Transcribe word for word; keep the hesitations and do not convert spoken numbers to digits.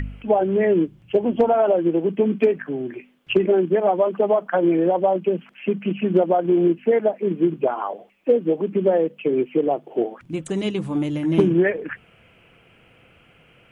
Banengi sokutholakala nje ukuthi umpedluli thina njengabantu abakhangelela abantu sithi sizabalungisela izindawo ezokuthi bayethengisela khona. Ligcine livumelene